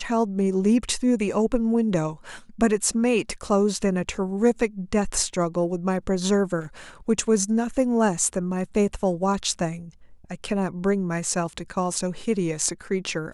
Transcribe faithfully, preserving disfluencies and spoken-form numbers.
held me leaped through the open window, but its mate closed in a terrific death struggle with my preserver, which was nothing less than my faithful watch-thing. I cannot bring myself to call so hideous a creature